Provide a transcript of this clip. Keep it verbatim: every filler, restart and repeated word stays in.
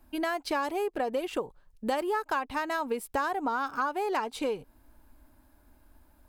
ના ચારેય પ્રદેશો દરિયાકાંઠાના વિસ્તારમાં આવેલા છે.